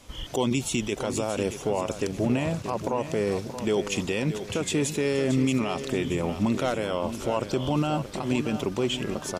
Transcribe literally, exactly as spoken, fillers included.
condiții de cazare foarte bune, aproape de Occident, ceea ce este minunat, cred eu. Mâncarea foarte bună, am venit pentru băi și relaxare.